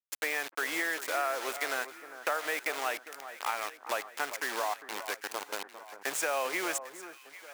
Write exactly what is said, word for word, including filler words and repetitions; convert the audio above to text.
fan for years, uh, was gonna start making like, I don't, like country rock music or something. And so he was